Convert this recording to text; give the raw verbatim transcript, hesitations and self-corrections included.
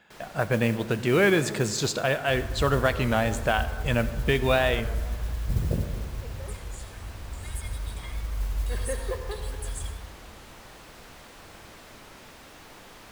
I've been able to do it is because just I, I sort of recognize that in a big way.